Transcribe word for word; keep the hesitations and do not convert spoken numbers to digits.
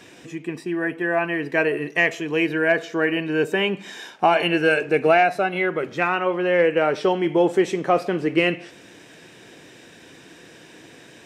As you can see right there on there, it's got it actually laser etched right into the thing, uh, into the, the glass on here. But John over there had uh, shown me Bow Fishing Customs again.